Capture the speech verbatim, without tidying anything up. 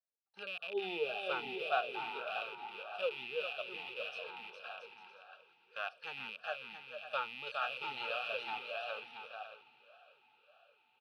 ท่านผู้ฟังฟังเจ้ามีเรื่องกับลูกกับสาวครับท่านท่านฟังเมื่อครั้งที่แล้วนะครับ